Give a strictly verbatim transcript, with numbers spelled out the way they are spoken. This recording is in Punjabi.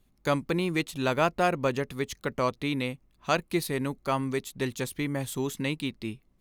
ਕੰਪਨੀ ਵਿੱਚ ਲਗਾਤਾਰ ਬਜਟ ਵਿੱਚ ਕਟੌਤੀ ਨੇ ਹਰ ਕਿਸੇ ਨੂੰ ਕੰਮ ਵਿੱਚ ਦਿਲਚਸਪੀ ਮਹਿਸੂਸ ਨਹੀਂ ਕੀਤੀ।